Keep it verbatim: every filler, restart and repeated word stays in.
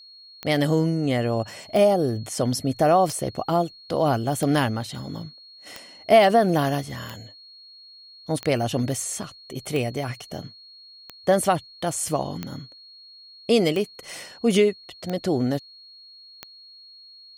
Med en hunger och eld som smittar av sig på allt och alla som närmar sig honom. Även Lara Järn. Hon spelar som besatt i tredje akten. Den svarta svanen. Innerligt och djupt med toner